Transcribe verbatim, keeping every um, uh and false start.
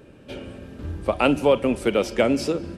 Verantwortung für das Ganze